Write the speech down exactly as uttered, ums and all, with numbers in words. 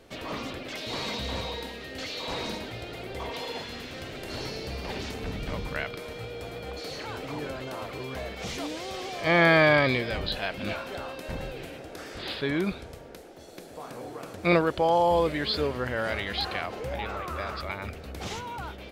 crap. Uh, I knew that was happening. Foo. I'm gonna rip all of your silver hair out of your scalp. How do you like that, Zion?